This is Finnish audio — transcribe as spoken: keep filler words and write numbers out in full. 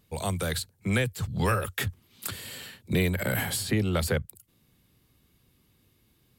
anteeksi, network, niin sillä se